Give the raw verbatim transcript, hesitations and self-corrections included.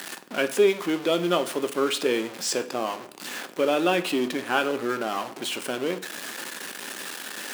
I think we've done enough for the first day, said Tom. But I'd like you to handle her now, Mister Fenwick.